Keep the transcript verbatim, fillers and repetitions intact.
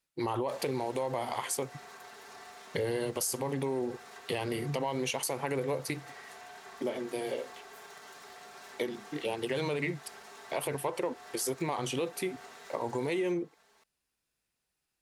مع الوقت الموضوع بقى أحسن. آه، بس برضو يعني طبعا مش أحسن حاجة دلوقتي، لأن ال- يعني ريال مدريد آخر فترة بالذات مع أنشيلوتي هجوميا